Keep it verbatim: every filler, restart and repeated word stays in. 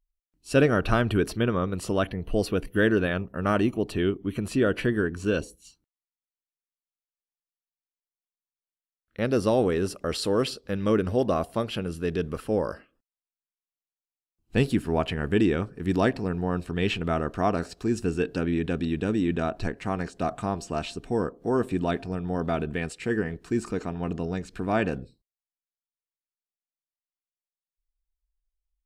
Setting our time to its minimum and selecting pulse width greater than or not equal to, we can see our trigger exists. And as always, our source and mode and hold off function as they did before. Thank you for watching our video. If you'd like to learn more information about our products, please visit w w w dot tektronix dot com slash support, or if you'd like to learn more about advanced triggering, please click on one of the links provided.